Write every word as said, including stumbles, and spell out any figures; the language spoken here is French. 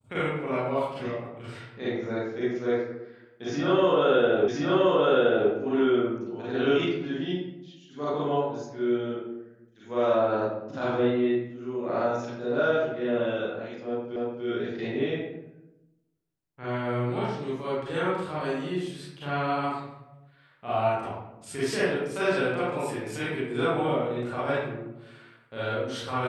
Pour l'avoir, tu vois? Exact, exact. Mais sinon, heu, mais sinon, heu, pour le on va dire le rythme de vie, tu tu vois comment? Est-ce que tu vois travailler toujours à un certain âge ou bien un rythme un peu un peu effréné? Heu, moi, je me vois bien travailler jusqu'à ah attends, parce que ça, je ça, j'avais pas pensé, mais c'est vrai que déjà moi, les travails où, heu, où je travaille